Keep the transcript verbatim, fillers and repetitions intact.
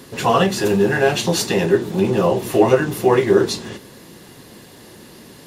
Electronics in an international standard, we know four hundred forty hertz